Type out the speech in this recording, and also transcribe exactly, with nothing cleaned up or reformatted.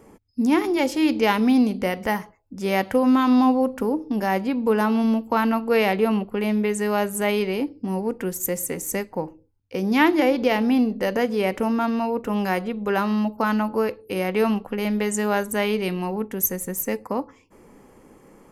Nyanja Shidi Amin Dada gye yatuuma Mobutu ng'agibbula mu mukwano gwe yali omukulembeze wa Zaire Mobutu Sese Seko. Ennyanja Idi Amin Dada gye yatuuma Mobutu ng'agibbula mu mukwano gwe eyali omukulembeze wa Zaire Mobutu Sese Seko